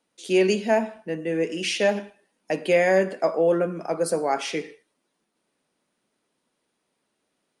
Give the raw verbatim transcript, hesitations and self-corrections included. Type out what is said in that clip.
Scialaithe na nua-fhíse, a gcéird, a fholaim agus a mhaisiú.